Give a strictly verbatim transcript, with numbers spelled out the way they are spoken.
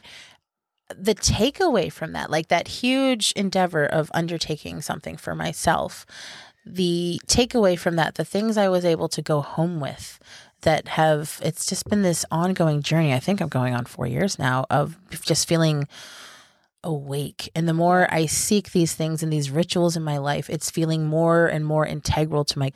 the takeaway from that, like that huge endeavor of undertaking something for myself, the takeaway from that, the things I was able to go home with that have, it's just been this ongoing journey. I think I'm going on four years now of just feeling awake. And the more I seek these things and these rituals in my life, it's feeling more and more integral to my